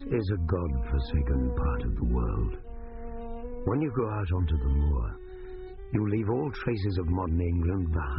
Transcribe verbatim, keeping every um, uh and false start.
is a God-forsaken part of the world. When you go out onto the moor, you leave all traces of modern England behind.